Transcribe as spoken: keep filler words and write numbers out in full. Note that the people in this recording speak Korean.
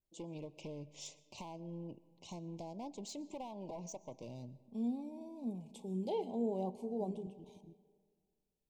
좀 이렇게 간, 간단한 좀 심플한 거 했었거든. 음, 좋은데? 어, 야, 그거 완전 좋